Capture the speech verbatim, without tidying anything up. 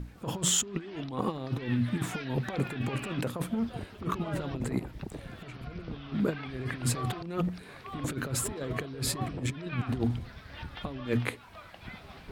iħossu li huma għadhom jiffurmaw parti importanti ħafna mill-komunità Maltija. Hemm li kien sejtuna jien fil-każ tiegħi kelli ssib niġi nibdu hawnhekk